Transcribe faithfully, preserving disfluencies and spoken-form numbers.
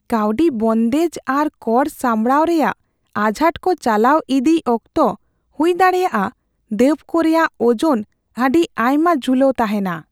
ᱠᱟᱹᱣᱰᱤ ᱵᱚᱱᱫᱮᱡ ᱟᱨ ᱠᱚᱨ ᱥᱟᱢᱲᱟᱣ ᱨᱮᱭᱟᱜ ᱟᱡᱷᱟᱴ ᱠᱚ ᱪᱟᱞᱟᱣ ᱤᱫᱤᱭ ᱚᱠᱛᱚ ᱦᱩᱭ ᱫᱟᱲᱮᱭᱟᱜᱼᱟ ᱫᱟᱹᱵᱽ ᱠᱚ ᱨᱮᱭᱟᱜ ᱳᱡᱚᱱ ᱟᱹᱰᱤ ᱟᱭᱢᱟ ᱡᱷᱩᱞᱟᱹᱣ ᱛᱟᱦᱮᱱᱟ ᱾